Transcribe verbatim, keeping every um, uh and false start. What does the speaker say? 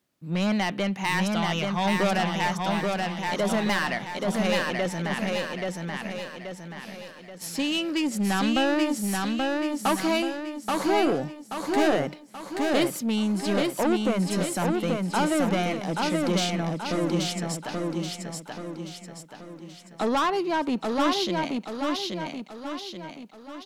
Man that been passed on, your homegirl that passed on, it doesn't matter. It doesn't matter. It doesn't matter. It doesn't matter. It doesn't matter. Seeing these numbers, numbers, okay, okay, good, good. This means you're open to something other than a traditional traditional system. A lot of y'all be pushing it, pushing it, pushing it.